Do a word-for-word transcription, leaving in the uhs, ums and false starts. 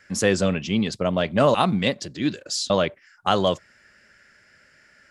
and say Zone of Genius, but I'm like, no, I'm meant to do this. So like, I love